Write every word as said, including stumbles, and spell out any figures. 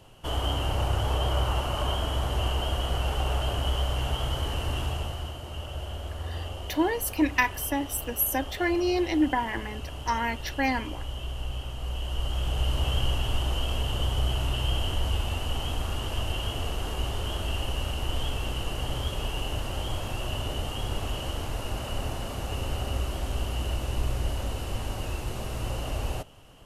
Tourists can access the subterranean environment on a tramway.